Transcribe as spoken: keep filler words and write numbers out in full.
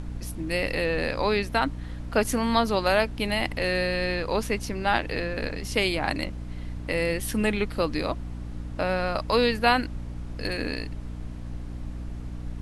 Şimdi e, o yüzden kaçınılmaz olarak yine e, o seçimler e, şey yani e, sınırlı kalıyor. E, o yüzden e,